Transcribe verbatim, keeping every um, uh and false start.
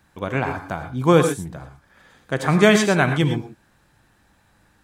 결과를 낳았다. 이거였습니다. 그러니까 장재환 씨가 남긴 문,